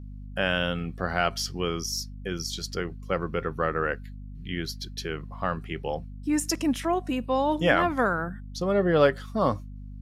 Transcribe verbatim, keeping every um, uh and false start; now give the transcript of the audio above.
and perhaps was is just a clever bit of rhetoric used to harm people. Used to control people? Yeah. Never. So whenever you're like, huh,